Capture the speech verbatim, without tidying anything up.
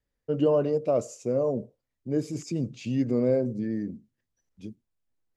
de uma orientação nesse sentido, né? De, de